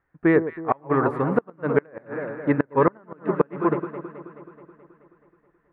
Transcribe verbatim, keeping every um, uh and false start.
பேர் அவங்களோட சொந்த பந்தங்களை இந்த கொரோனா நோய்க்கு பலி கொடுத்து